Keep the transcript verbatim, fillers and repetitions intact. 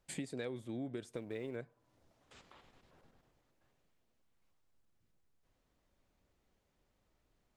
Difícil, né? Os Ubers também, né?